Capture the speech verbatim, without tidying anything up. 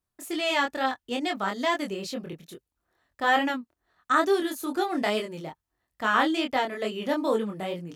ബസിലെ യാത്ര എന്നെ വല്ലാതെ ദേഷ്യം പിടിപ്പിച്ചു. കാരണം അത് ഒരു സുഖമുണ്ടായിരുന്നില്ല, കാൽ നീട്ടാനുള്ള ഇടം പോലും ഉണ്ടായിരുന്നില്ല.